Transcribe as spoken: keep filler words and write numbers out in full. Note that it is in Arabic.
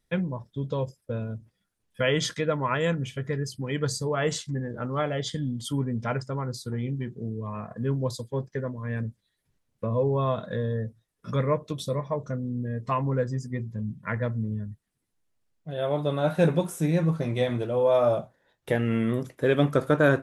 محطوطة في في عيش كده معين، مش فاكر اسمه ايه، بس هو عيش من الانواع العيش السوري. انت عارف طبعا السوريين بيبقوا ليهم وصفات كده معينة. فهو آه، جربته بصراحة وكان طعمه لذيذ جدا، عجبني يعني. هي برضه انا اخر بوكس جيبه كان جامد، اللي هو كان تقريبا كانت قطعة